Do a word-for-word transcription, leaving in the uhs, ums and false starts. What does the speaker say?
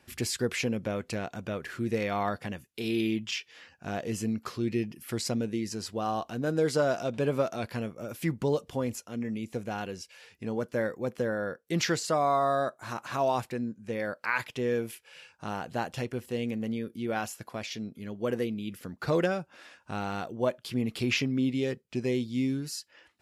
description about uh, about who they are. Kind of age uh, is included for some of these as well. And then there's a, a bit of a, a kind of a few bullet points underneath of that is, you know, what their what their interests are, how, how often they're active, uh, that type of thing. And then you you ask the question, you know, what do they need from Coda? Uh, what communication media do they use?